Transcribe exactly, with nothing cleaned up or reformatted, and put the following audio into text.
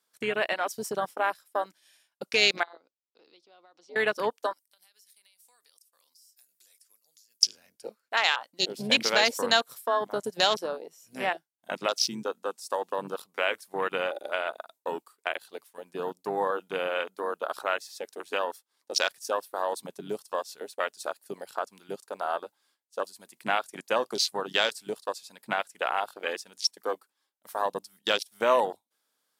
Ja. En als we ze dan vragen van, oké, okay, maar weet je wel, waar baseer je dat op? Dan, dan hebben ze geen één voorbeeld voor ons. En het bleek gewoon onzin te zijn, toch? Nou ja, dus niks wijst in elk geval dat het wel zo is. Nee. Ja. Het laat zien dat, dat stalbranden gebruikt worden, uh, ook eigenlijk voor een deel door de, door de agrarische sector zelf. Dat is eigenlijk hetzelfde verhaal als met de luchtwassers, waar het dus eigenlijk veel meer gaat om de luchtkanalen. Hetzelfde is met die knaagdieren. Telkens worden juist de luchtwassers en de knaagdieren aangewezen. En het is natuurlijk ook een verhaal dat juist wel